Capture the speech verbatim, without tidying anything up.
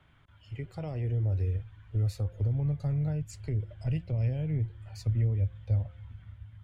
昼から夜まで、およそ子供の考えつくありとあらゆる遊びをやった